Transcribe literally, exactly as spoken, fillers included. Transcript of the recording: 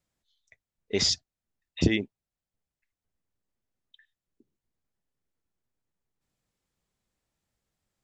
Es, sí,